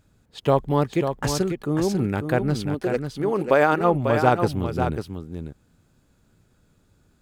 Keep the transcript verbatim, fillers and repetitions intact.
Stock market اصل کٲم نہ کرنس متعلق میون بیان آو مزاقس منز ننہٕ۔